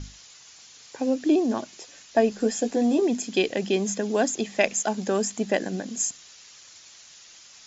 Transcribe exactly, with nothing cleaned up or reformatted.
Probably not, but it could certainly mitigate against the worst effects of those developments.